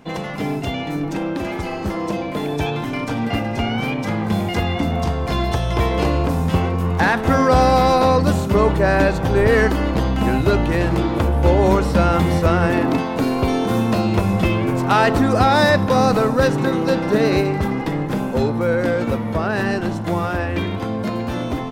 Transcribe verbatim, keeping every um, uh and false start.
After all the smoke has cleared, you're looking for some sign. It's eye to eye for the rest of the day over the finest wine.